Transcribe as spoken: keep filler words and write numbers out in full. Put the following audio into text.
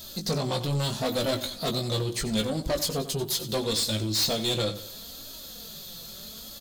Իտրամադունը հագարակ ակնկալություններում բարձրացուց Դողոսներու սագերը։